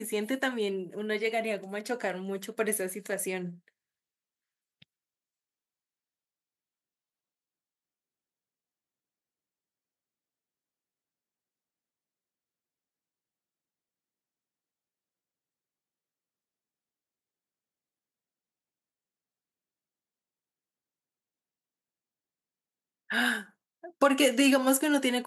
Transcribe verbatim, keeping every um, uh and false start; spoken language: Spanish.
siente también, uno llegaría como a chocar mucho por esa situación. ¡Ah! Porque digamos que uno tiene